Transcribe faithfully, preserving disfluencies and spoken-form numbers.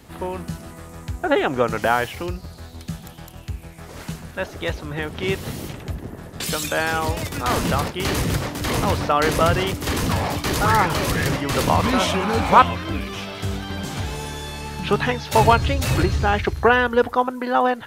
phone. I think I'm gonna die soon. Let's get some health kit. Come down. Oh, donkey. Oh, sorry, buddy. Ah, you the boss. What? So thanks for watching. Please like, subscribe, leave a comment below, and